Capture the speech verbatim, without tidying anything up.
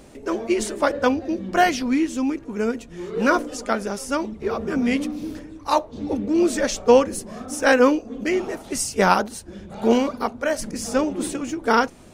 Então, isso vai dar um, um prejuízo muito grande na fiscalização e, obviamente, alguns gestores serão beneficiados com a prescrição do seu julgado.